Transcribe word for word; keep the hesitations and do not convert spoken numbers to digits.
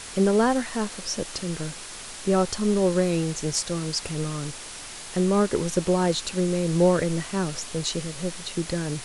In the latter half of September, the autumnal rains and storms came on, and Margaret was obliged to remain more in the house than she had hitherto done.